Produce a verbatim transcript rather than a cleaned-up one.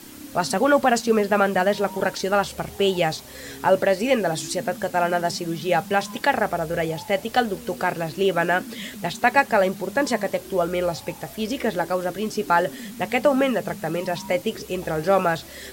La segona operació més demandada és la correcció de les parpelles. El president de la Societat Catalana de Cirurgia Plàstica, Reparadora i Estètica, el doctor Carles Líbana, destaca que la importància que té actualment l'aspecte físic és la causa principal d'aquest augment de tractaments estètics entre els homes.